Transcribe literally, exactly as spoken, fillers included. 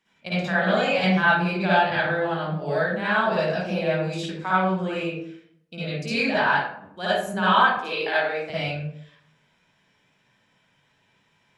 internally and have you gotten everyone on board now with, okay, yeah, we should probably, you know, do that. Let's not gate everything.